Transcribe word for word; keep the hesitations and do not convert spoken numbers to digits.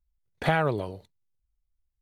parallel